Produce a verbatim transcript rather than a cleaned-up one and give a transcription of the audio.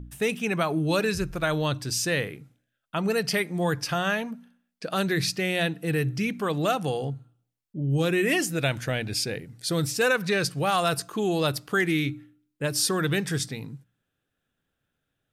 thinking about what is it that I want to say. I'm going to take more time to understand at a deeper level what it is that I'm trying to say. So instead of just, wow, that's cool, that's pretty, that's sort of interesting,